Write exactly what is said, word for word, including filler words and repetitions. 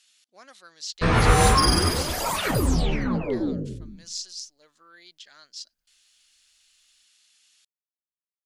One of her mistakes was down from Missus Livery Johnson.